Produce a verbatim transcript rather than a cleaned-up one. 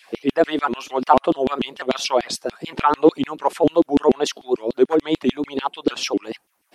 ed avevano svoltato nuovamente verso est, entrando in un profondo burrone scuro, debolmente illuminato dal sole.